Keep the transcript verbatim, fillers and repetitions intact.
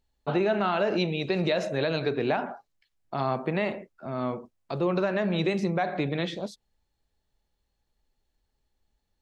അധികം നാള് ഈ മീഥേൻ ഗ്യാസ് നിലനിൽക്കത്തില്ല. പിന്നെ അതുകൊണ്ട് തന്നെ മീഥേൻസ് ഇമ്പാക്ട് ഡിമിനിഷസ്